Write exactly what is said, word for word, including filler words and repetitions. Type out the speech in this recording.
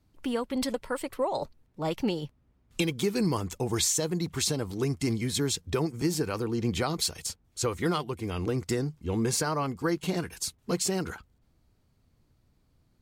be open to the perfect role, like me. In a given month, over seventy percent of LinkedIn users don't visit other leading job sites. So if you're not looking on LinkedIn, you'll miss out on great candidates like Sandra.